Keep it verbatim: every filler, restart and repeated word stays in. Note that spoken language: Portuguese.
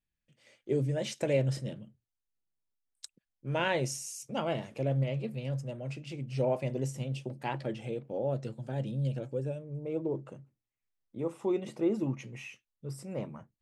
Eu vi na estreia no cinema. Mas, não, é, aquele mega evento, né? Um monte de jovem, adolescente com capa de Harry Potter, com varinha, aquela coisa meio louca. E eu fui nos três últimos, no cinema.